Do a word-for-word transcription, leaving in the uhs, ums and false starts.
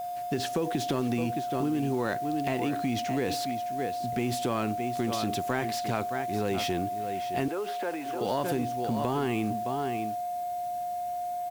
that's focused on the focused on women the who are women at, who increased, are risk at increased risk based on, based for instance, on, a FRAX calculation. calculation. And those studies will those often studies will combine, often combine